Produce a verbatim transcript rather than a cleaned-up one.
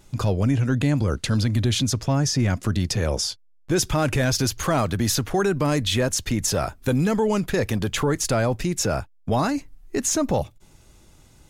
Call one eight hundred gambler. Terms and conditions apply. See app for details. This podcast is proud to be supported by Jets Pizza, the number one pick in Detroit-style pizza. Why? It's simple.